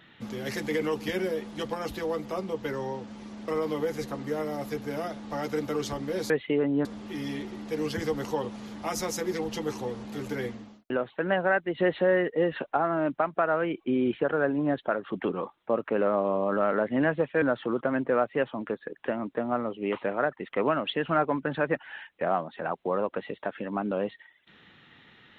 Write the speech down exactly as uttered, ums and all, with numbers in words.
Hay gente que no lo quiere, yo por ahora estoy aguantando, pero hablando a veces cambiar a C T A, pagar treinta euros al mes pues sí, y tener un servicio mejor. ASA el servicio mucho mejor que el tren. Los trenes gratis ese es pan para hoy y cierre de líneas para el futuro, porque lo, lo, las líneas de fe absolutamente vacías aunque se ten, tengan los billetes gratis, que bueno, sí es una compensación, pero vamos, el acuerdo que se está firmando es